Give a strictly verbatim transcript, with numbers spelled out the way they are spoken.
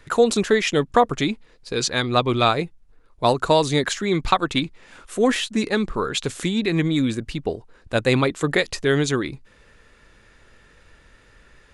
The concentration of property, says M. Laboulaye, while causing extreme poverty, forced the emperors to feed and amuse the people, that they might forget their misery.